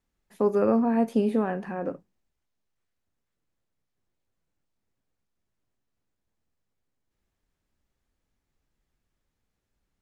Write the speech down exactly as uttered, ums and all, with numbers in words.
否则的话还挺喜欢他的。